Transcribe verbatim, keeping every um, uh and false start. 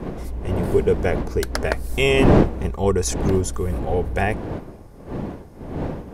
and you put the back plate back in, and all the screws going all back.